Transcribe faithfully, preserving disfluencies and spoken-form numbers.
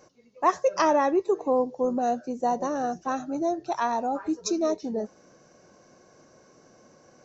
وقتی عربی تو کنکور منفی زدم فهمیدم که اعراب هیچی نتونستن